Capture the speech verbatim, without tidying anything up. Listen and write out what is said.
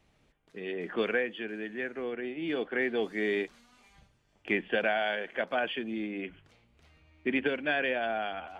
eh, correggere degli errori. Io credo che, che sarà capace di, di ritornare a,